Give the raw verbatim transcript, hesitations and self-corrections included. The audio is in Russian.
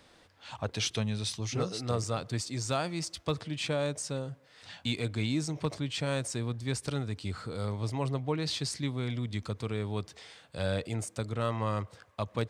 А ты что, не заслужил? На, на, то есть и зависть подключается, и эгоизм подключается, и вот две стороны таких. Возможно, более счастливые люди, которые вот э, инстаграма апатии,